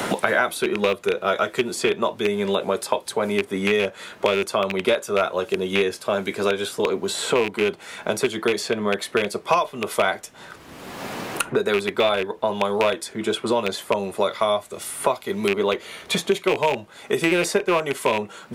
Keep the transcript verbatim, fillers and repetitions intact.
I absolutely loved it. I, I couldn't see it not being in like my top twenty of the year by the time we get to that, like in a year's time, because I just thought it was so good and such a great cinema experience, apart from the fact that there was a guy on my right who just was on his phone for like half the fucking movie. Like, just just go home. If you're gonna sit there on your phone,